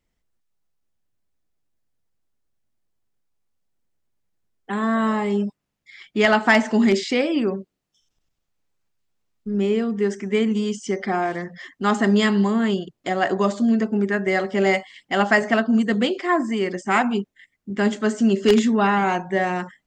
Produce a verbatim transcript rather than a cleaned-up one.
Ai, e ela faz com recheio? Meu Deus, que delícia, cara. Nossa, minha mãe, ela, eu gosto muito da comida dela, que ela é, ela faz aquela comida bem caseira, sabe? Então, tipo assim, feijoada,